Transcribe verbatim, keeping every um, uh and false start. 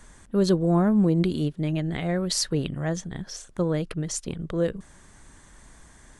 It was a warm, windy evening, and the air was sweet and resinous, the lake misty and blue.